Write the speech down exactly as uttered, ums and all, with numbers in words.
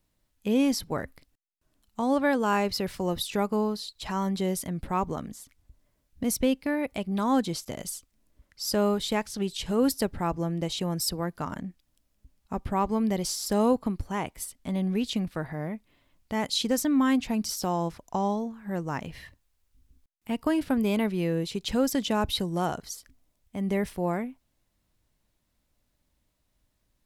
is work. All of our lives are full of struggles, challenges, and problems. Miz Baker acknowledges this, so she actually chose the problem that she wants to work on. A problem that is so complex and enriching for her that she doesn't mind trying to solve all her life. Echoing from the interview, she chose a job she loves, and therefore,